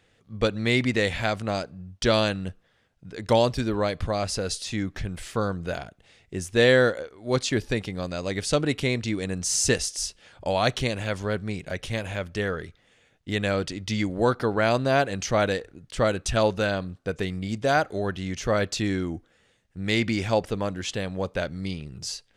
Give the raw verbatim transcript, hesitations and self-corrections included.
but maybe they have not done, gone through the right process to confirm that. Is there, what's your thinking on that? Like if somebody came to you and insists, oh, I can't have red meat, I can't have dairy, you know, do you work around that and try to try to tell them that they need that? Or do you try to maybe help them understand what that means?